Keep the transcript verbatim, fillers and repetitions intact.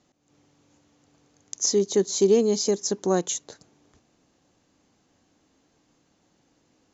цветет сирень а сердце плачет